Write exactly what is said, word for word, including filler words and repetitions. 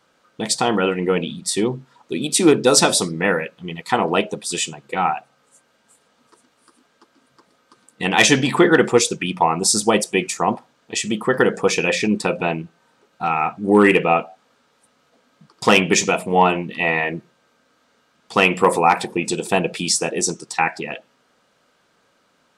next time rather than going to e two. Though e two it does have some merit. I mean, I kind of like the position I got. And I should be quicker to push the b pawn. This is white's big trump. I should be quicker to push it. I shouldn't have been uh, worried about playing bishop f one and playing prophylactically to defend a piece that isn't attacked yet.